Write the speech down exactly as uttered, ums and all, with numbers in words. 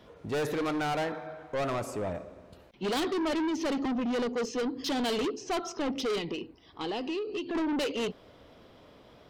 జయ శ్రీమన్నారాయణ. ఓ నమః శివాయ. ఇలాంటి మరిన్ని సరికొత్త వీడియోల కోసం ఛానల్ ని సబ్స్క్రైబ్ చేయండి. అలాగే ఇక్కడ ఉండే ఈ